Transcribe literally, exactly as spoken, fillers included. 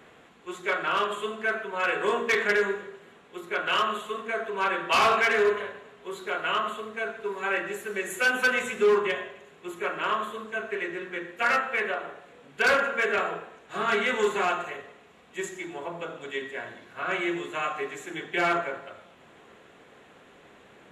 उसका नाम सुनकर तुम्हारे रोंगटे खड़े हो गए, उसका नाम सुनकर तुम्हारे बाल खड़े हो गए, उसका नाम सुनकर तुम्हारे जिस्म में सनसनी सी दौड़ जाए, उसका नाम सुनकर तेरे दिल में तड़प पैदा हो, दर्द पैदा हो। हाँ, ये वो जात है जिसकी मोहब्बत मुझे चाहिए। हाँ, ये वो जात है जिससे मैं प्यार करता हूं।